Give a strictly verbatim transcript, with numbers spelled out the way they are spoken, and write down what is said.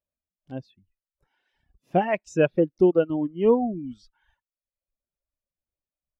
À suivre. Fait que ça fait le tour de nos news.